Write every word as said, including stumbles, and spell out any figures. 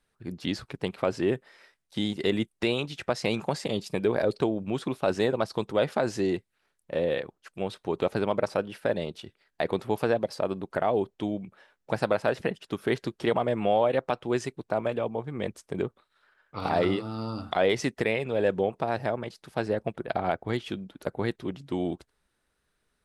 diz o que tem que fazer, que ele tende, tipo assim, é inconsciente, entendeu? É o teu músculo fazendo, mas quando tu vai fazer, é, tipo, vamos supor, tu vai fazer uma abraçada diferente. Aí quando tu for fazer a abraçada do crawl, tu, com essa abraçada diferente que tu fez, tu cria uma memória pra tu executar melhor o movimento, entendeu? Aí, Ah, aí esse treino, ele é bom pra realmente tu fazer a, compre- a corretude, a corretude do